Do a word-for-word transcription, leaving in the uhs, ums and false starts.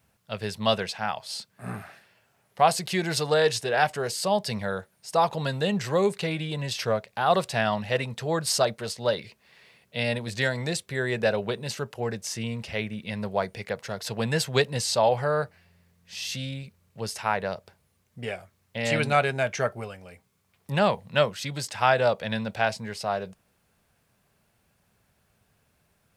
of his mother's house. Prosecutors allege that after assaulting her, Stockelman then drove Katie in his truck out of town, heading towards Cypress Lake. And it was during this period that a witness reported seeing Katie in the white pickup truck. So when this witness saw her, she was tied up. Yeah. And she was not in that truck willingly. No, no. She was tied up and in the passenger side of